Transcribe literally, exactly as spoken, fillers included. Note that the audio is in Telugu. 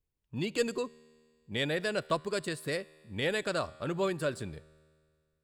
నీకెందుకు? నేనేదైనా తప్పుగా చేస్తే నేనే కదా అనుభవించాల్సింది.